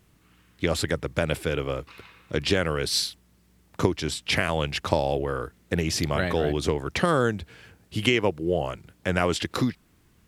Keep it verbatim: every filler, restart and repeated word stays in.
He also got the benefit of a, a generous coach's challenge call where an A C Mont right, goal right. was overturned. He gave up one, and that was to